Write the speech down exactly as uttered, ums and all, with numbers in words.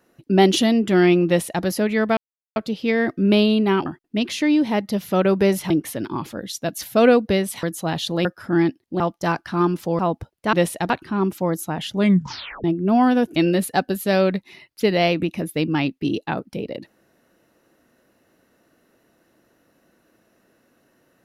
mentioned during this episode you're about to hear may not work. Make sure you head to PhotoBiz links and offers. That's PhotoBiz forward slash link current help dot com for help this dot com forward slash link. Ignore the in this episode today because they might be outdated.